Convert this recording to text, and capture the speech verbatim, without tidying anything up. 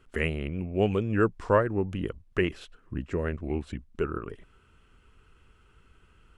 "Vain woman, your pride will be abased," rejoined Wolsey bitterly.